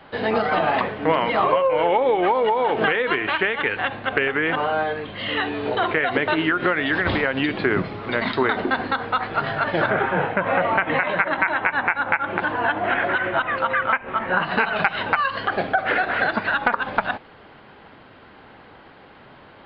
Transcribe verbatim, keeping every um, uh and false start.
Come on. Whoa, whoa, whoa, baby, shake it, baby. Okay, Mickey, you're gonna you're gonna be on YouTube next week.